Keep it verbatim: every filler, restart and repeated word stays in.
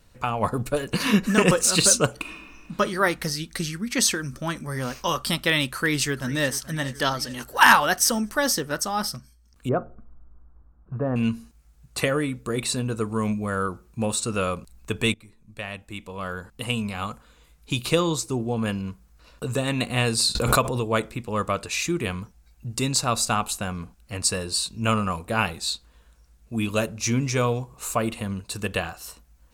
power, but no, but it's just but, like... but you're right, because you, cause you reach a certain point where you're like, oh, it can't get any crazier than this, and then it does, and you're like, wow, that's so impressive, that's awesome. Yep. Then Terry breaks into the room where most of the the big bad people are hanging out. He kills the woman. Then, as a couple of the white people are about to shoot him, Dinshaw stops them and says, no, no, no, guys, we let Junjo fight him to the death.